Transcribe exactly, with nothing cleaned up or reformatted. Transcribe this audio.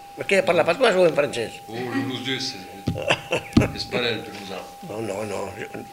Perché parla patois o in francese? Oh, nous deux, c'est pareil pour nous. Non, non, non.